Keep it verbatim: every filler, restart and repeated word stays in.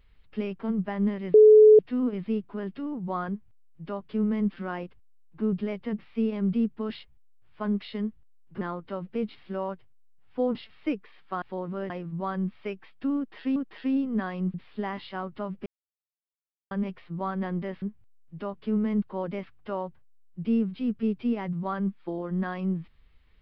Playcon banner is two is equal to one. Document write. Googleted C M D push. Function. Out of page slot. Forge six five forward five one six two three three nine slash out of page one x one underscore. Document core desktop. Div G P T add one four nine